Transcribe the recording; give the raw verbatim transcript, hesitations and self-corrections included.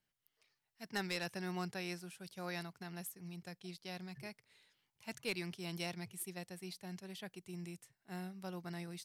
Hát nem véletlenül mondta Jézus, hogyha olyanok nem leszünk, mint a kisgyermekek. Hát kérjünk ilyen gyermeki szívet az Istentől, és akit indít valóban a jó